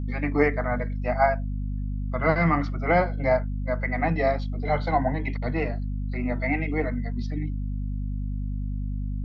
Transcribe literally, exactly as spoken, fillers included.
misalnya gue karena ada kerjaan, padahal emang sebetulnya nggak nggak pengen aja, sebetulnya harusnya ngomongnya gitu aja ya, kayak nggak pengen nih gue lagi nggak bisa nih.